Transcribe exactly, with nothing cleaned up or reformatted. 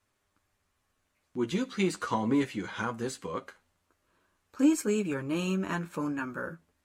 Would you please call me if you have this book? Please leave your name and phone number.